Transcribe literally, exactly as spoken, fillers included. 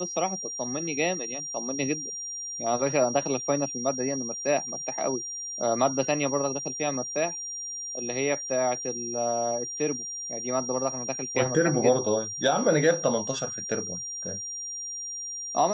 الصراحه طمني جامد يعني، طمني جدا. يعني يا باشا انا داخل الفاينل في الماده دي انا مرتاح مرتاح قوي. آه، ماده تانية برضك داخل فيها مرتاح، اللي هي بتاعه ال- آه، التربو. يعني دي ماده برضك انا داخل فيها مرتاح والتربو جدا. برضه أهي. يا عم انا جايب تمنتاشر في التربو. اه